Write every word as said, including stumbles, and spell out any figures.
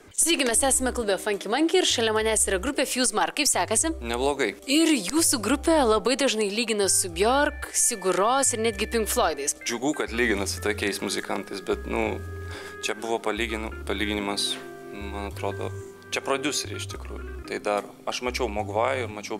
Sveiki, mes esame klube Funky Monkey ir šalia manęs yra grupė Fuse Mark. Kaip sekasi? Neblogai. Ir jūsų grupė labai dažnai lygina su Björk, Sigur Rós ir netgi Pink Floydais. Džiugu, kad lygina su tokiais muzikantais, bet, nu, čia buvo palyginimas, man atrodo, čia prodiuseriai iš tikrųjų tai daro. Aš mačiau Mogwai ir mačiau